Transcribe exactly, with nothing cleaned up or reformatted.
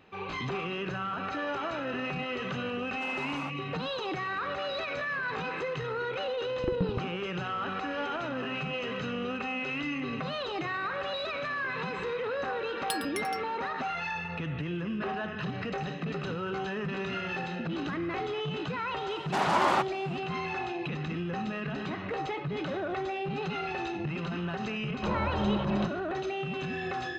ये रात और ये दूरी मेरा मिलना है जरूरी, ये रात और ये दूरी मेरा मिलना है जरूरी। कि दिल मेरा धक धक डोले, दीवाना ले जाए ये टोले। कि दिल मेरा धक धक डोले, दीवाना ले जाए ये टोले।